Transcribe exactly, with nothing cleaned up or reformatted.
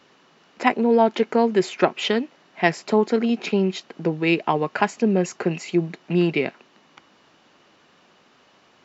technological disruption has totally changed the way our customers consume media